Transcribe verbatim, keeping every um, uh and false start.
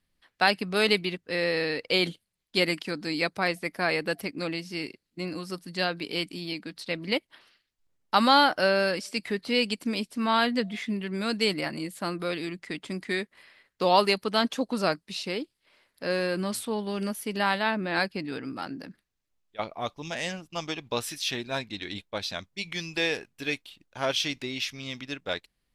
Belki böyle bir e, el gerekiyordu. Yapay zeka ya da teknolojinin uzatacağı bir el iyiye götürebilir. Ama e, işte kötüye gitme ihtimali de düşündürmüyor değil, yani insan böyle ürküyor. Çünkü doğal yapıdan çok uzak bir şey. E, nasıl olur, nasıl ilerler merak ediyorum ben de. Ya aklıma en azından böyle basit şeyler geliyor ilk başta. Yani bir günde direkt her şey değişmeyebilir belki.